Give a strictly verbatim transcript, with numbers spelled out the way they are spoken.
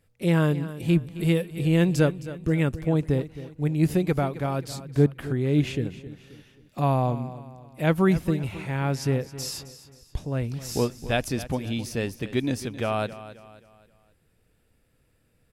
And he, he he ends up bringing out the point that when you think about God's good creation, um, everything has its place. Well, that's his point. He says the goodness of God